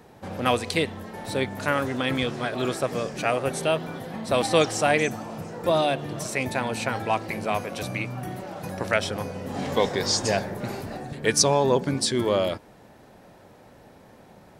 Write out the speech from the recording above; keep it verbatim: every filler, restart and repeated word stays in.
when I was a kid. So it kind of reminded me of my little stuff of childhood stuff. So I was so excited, but at the same time I was trying to block things off and just be professional. Focused. Yeah. It's all open to uh,